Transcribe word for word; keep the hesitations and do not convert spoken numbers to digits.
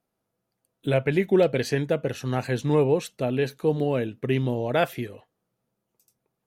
La película presenta personajes nuevos tales como el Primo Horacio.